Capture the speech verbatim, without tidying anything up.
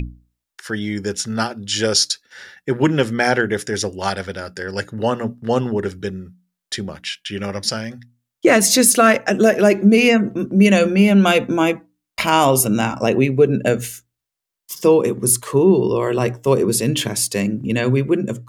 for you that's not just, it wouldn't have mattered if there's a lot of it out there. Like one, one would have been too much. Do you know what I'm saying? Yeah. It's just like, like, like me and, you know, me and my, my pals and that, like, we wouldn't have thought it was cool or like thought it was interesting. You know, we wouldn't have